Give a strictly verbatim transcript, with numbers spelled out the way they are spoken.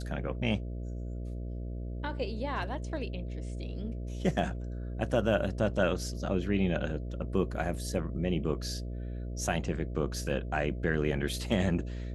just kind of go, eh. Okay, yeah, that's really interesting. Yeah, I thought that I thought that was I was reading a, a book. I have several many books, scientific books that I barely understand.